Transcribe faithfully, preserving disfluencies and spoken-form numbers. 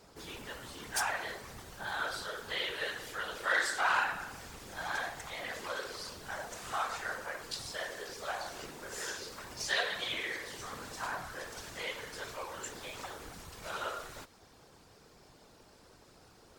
Kingdoms United. Uh, so David, for the first time, uh, and it was, I'm not sure if I said this last week, but it was seven years from the time that David took over the kingdom of